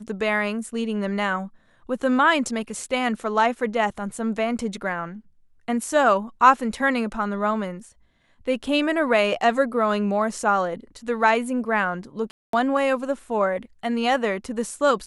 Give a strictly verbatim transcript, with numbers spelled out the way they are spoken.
the bearings leading them now, with a mind to make a stand for life or death on some vantage ground. And so, often turning upon the Romans, they came in array ever growing more solid, to the rising ground, looking one way over the ford, and the other to the slopes